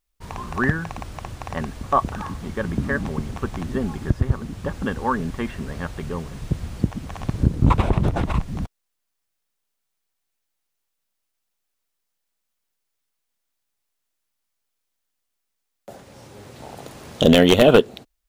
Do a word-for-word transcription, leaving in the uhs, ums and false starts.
rear and up. You got to be careful when you put these in because they have a definite orientation they have to go in. And there you have it.